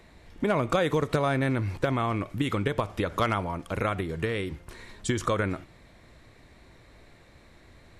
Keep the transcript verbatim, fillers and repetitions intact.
Minä olen Kai Kortelainen. Tämä on viikon debatti ja kanava on Radio Day. Syyskauden